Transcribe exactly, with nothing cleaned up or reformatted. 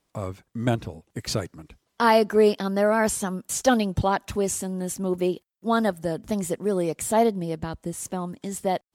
of mental excitement. I agree, and there are some stunning plot twists in this movie. One of the things that really excited me about this film is that